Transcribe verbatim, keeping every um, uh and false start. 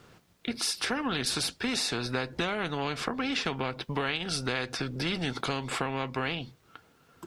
It's extremely suspicious that there is no information about brains that didn't come from a brain.